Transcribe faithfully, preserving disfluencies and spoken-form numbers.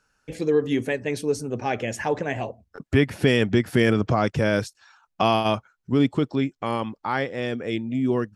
for the review. Thanks for listening to the podcast. How can I help? Big fan, big fan of the podcast. Uh, really quickly, um, I am a New York